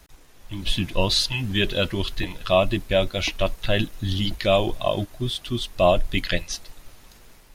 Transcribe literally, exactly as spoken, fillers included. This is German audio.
Im Südosten wird er durch den Radeberger Stadtteil Liegau-Augustusbad begrenzt.